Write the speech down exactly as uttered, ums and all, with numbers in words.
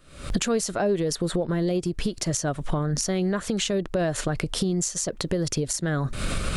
The choice of odours was what my lady piqued herself upon, saying nothing showed birth like a keen susceptibility of smell.